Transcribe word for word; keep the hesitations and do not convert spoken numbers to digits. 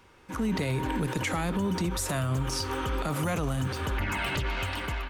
Date with the tribal deep sounds of Redolent.